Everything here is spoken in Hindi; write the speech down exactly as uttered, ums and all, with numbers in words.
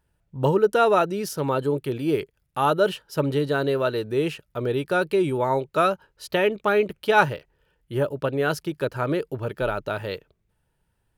बहुलतावादी समाजों के लिए, आदर्श समझे जाने वाले देश, अमेरिका के युवाओं का, स्टैंडपाइंट क्या है, यह उपन्यास की कथा में उभर कर आता है